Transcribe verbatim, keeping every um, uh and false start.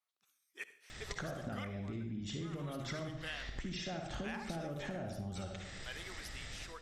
کار نماینده ویژه دونالد ترامپ پیشرفت‌های فراتر از مذاکره